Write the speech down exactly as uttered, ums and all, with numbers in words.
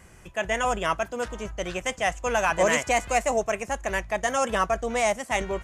कर देना और यहाँ पर तुम्हें कुछ इस तरीके से चेस्ट को लगा देना और इस चेस्ट को ऐसे होपर के साथ कनेक्ट कर देना और यहाँ पर तुम्हें ऐसे साइन बोर्ड